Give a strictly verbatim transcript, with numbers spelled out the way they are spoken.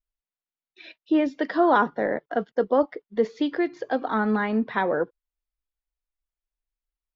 He is the co-author of the book The Secrets of Online Power.